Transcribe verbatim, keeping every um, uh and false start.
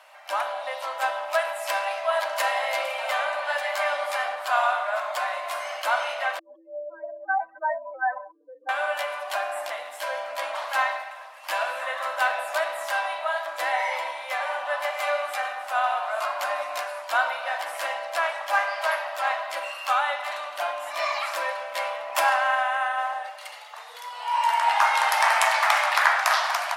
One little rabbit went swimming one day over the hills and far away. Mommy duck, no little ducks came swimming back. No little ducks went swimming one day over the hills and far away. Mommy duck said quack, quack, quack, quack, and five little ducks came swimming back.